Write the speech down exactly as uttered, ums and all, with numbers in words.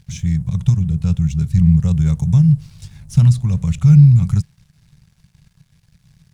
și actorul de teatru și de film Radu Iacoban, s-a născut la Pașcani, a crescut